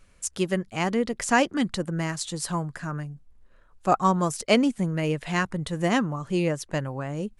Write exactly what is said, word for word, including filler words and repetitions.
It's given added excitement to the master's homecoming, for almost anything may have happened to them while he has been away.